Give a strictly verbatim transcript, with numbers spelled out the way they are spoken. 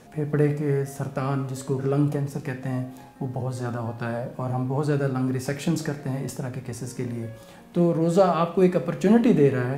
फेफड़े के सरतान जिसको लंग कैंसर कहते हैं वो बहुत ज़्यादा होता है और हम बहुत ज़्यादा लंग रिसेक्शंस करते हैं इस तरह के केसेस के लिए। तो रोज़ा आपको एक अपॉर्चुनिटी दे रहा है